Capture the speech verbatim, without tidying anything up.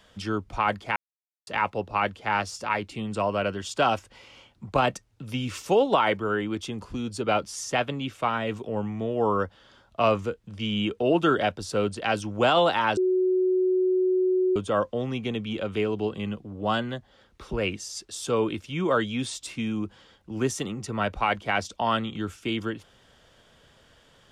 your podcast, Apple Podcasts, iTunes, all that other stuff. But the full library, which includes about seventy-five or more of the older episodes, as well as are only going to be available in one place. So if you are used to listening to my podcast on your favorite